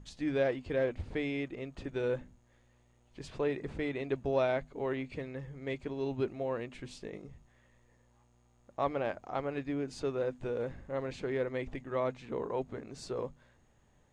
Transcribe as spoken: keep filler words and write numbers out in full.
just do that. You could have it fade into the, just play it fade into black, or you can make it a little bit more interesting. I'm gonna I'm gonna do it so that the I'm gonna show you how to make the garage door open. So